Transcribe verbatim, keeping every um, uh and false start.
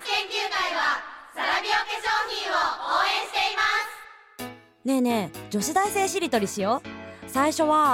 研究会はサラビオ化粧品を応援しています。ねえねえ、女子大生しりとりしよう。最初は